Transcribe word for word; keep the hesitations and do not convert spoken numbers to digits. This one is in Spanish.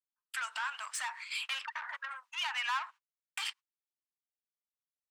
flotando. O sea, el carro se hundía de lado.